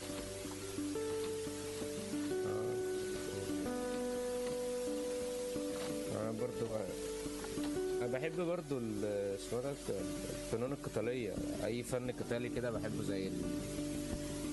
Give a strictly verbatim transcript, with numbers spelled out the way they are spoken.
انا برضو انا بحب برضو اسمه ده الفنون القتاليه، اي فن قتالي كده بحبه زي